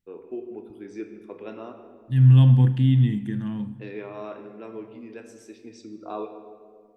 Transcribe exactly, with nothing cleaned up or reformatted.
äh, hochmotorisierten Verbrenner. Im Lamborghini, genau. Äh, ja, in einem Lamborghini lässt es sich nicht so gut au